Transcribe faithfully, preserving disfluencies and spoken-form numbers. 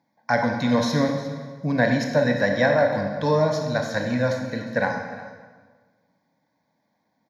A continuación, una lista detallada con todas las salidas del tramo.